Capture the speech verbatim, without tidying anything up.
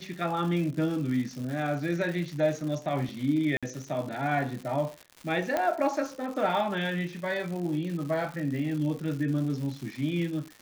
fica lamentando isso, né? Às vezes a gente dá essa nostalgia, essa saudade e tal, mas é processo natural, né? A gente vai evoluindo, vai aprendendo, outras demandas vão surgindo,